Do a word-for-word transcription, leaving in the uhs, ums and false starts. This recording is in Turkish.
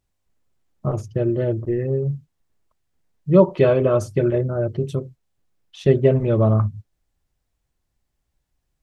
Askerlerdi. Yok ya, öyle askerlerin hayatı çok şey gelmiyor bana.